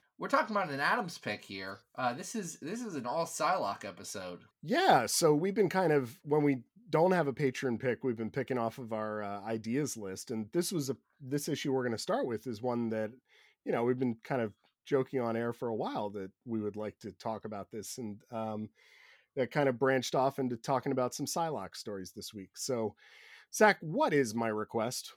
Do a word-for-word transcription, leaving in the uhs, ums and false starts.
We're talking about an Adams pick here. Uh, this is this is an all Psylocke episode. Yeah, so we've been kind of, when we don't have a patron pick, we've been picking off of our uh, ideas list, and this was a this issue we're going to start with is one that, you know, we've been kind of joking on air for a while that we would like to talk about this, and um, that kind of branched off into talking about some Psylocke stories this week. So, Zach, what is My Request?